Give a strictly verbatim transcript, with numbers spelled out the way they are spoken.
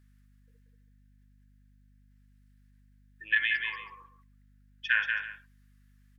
Il nemico. Certo.